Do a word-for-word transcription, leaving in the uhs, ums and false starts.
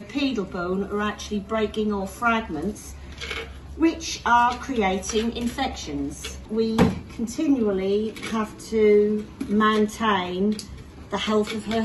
pedal bone are actually breaking off fragments which are creating infections. We continually have to maintain the health of her